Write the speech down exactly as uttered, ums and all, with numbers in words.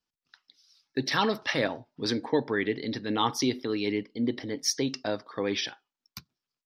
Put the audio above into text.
The town of Pale was incorporated into the Nazi-affiliated independent state of Croatia.